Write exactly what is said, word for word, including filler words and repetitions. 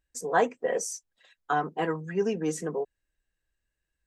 like this um, at a really reasonable